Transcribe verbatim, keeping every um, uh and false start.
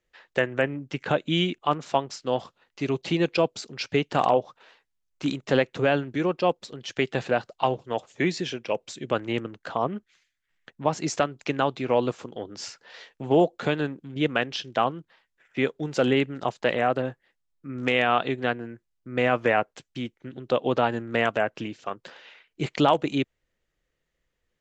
Denn wenn die K I anfangs noch die Routinejobs und später auch die intellektuellen Bürojobs und später vielleicht auch noch physische Jobs übernehmen kann, was ist dann genau die Rolle von uns? Wo können wir Menschen dann für unser Leben auf der Erde mehr irgendeinen Mehrwert bieten und, oder einen Mehrwert liefern? Ich glaube eben,